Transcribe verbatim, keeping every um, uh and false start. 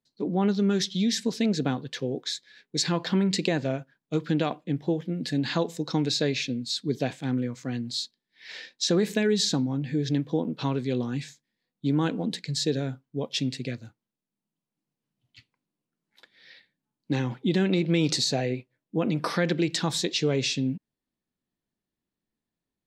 that one of the most useful things about the talks was how coming together opened up important and helpful conversations with their family or friends. So if there is someone who is an important part of your life, you might want to consider watching together. Now, you don't need me to say what an incredibly tough situation